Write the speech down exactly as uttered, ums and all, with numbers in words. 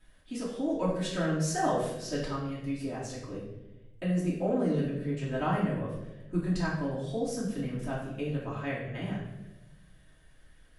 He's a whole orchestra himself, said Tommy enthusiastically, and is the only living creature that I know of who can tackle a whole symphony without the aid of a hired man.